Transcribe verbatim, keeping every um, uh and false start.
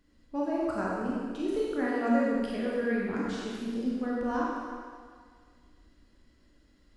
Well then, Cloudy, do you think grandmother would care very much if you didn't wear black?